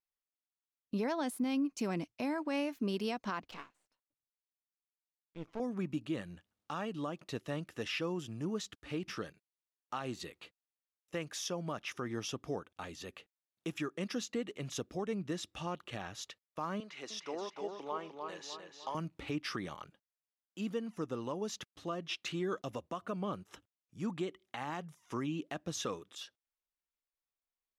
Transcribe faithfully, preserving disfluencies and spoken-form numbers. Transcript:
You're listening to an Airwave Media Podcast. Before we begin, I'd like to thank the show's newest patron, Isaac. Thanks so much for your support, Isaac. If you're interested in supporting this podcast, find Historical, Historical Blindness, Blindness on Patreon. Even for the lowest pledge tier of a buck a month, you get ad-free episodes.